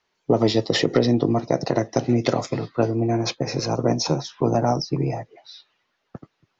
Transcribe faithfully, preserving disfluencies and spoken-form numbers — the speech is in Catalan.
La vegetació presenta un marcat caràcter nitròfil, predominen espècies arvenses, ruderals i viàries.